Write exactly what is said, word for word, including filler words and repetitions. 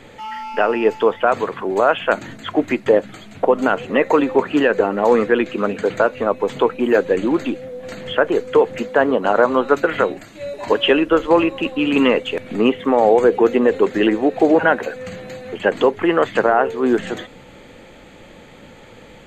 Da li je to sabor frulaša? Skupite kod nas nekoliko hiljada, na ovim velikim manifestacijama po sto hiljada ljudi. Sad je to pitanje naravno za državu. Hoće li dozvoliti ili neće? Mi smo ove godine dobili Vukovu nagradu za doprinos razvoju srpske